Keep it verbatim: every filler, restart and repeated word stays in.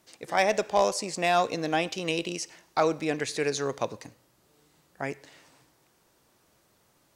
If I had the policies now in the nineteen eighties, I would be understood as a Republican, right?